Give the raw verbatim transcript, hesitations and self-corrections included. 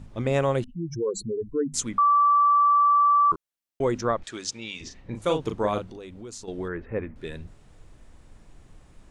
A man on a huge horse made a great sweep. The boy dropped to his knees and felt the broad blade whistle where his head had been.